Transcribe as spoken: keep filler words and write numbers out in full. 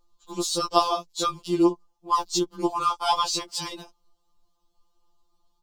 पुरुष स्वभाव चम्किलो वा चिप्लो हुन आवश्यक छैन।